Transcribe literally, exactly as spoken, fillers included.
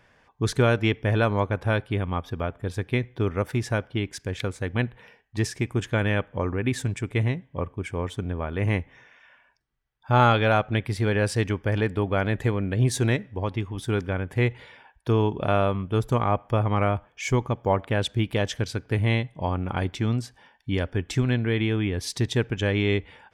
उसके बाद ये पहला मौका था कि हम आपसे बात कर सकें, तो रफ़ी साहब की एक स्पेशल सेगमेंट जिसके कुछ गाने आप ऑलरेडी सुन चुके हैं और कुछ और सुनने वाले हैं। हाँ, अगर आपने किसी वजह से जो पहले दो गाने थे वो नहीं सुने, बहुत ही खूबसूरत गाने थे, तो दोस्तों आप हमारा शो का पॉडकास्ट भी कैच कर सकते हैं ऑन आईट्यून्स या फिर ट्यून इन रेडियो या स्टिचर पर जाइए,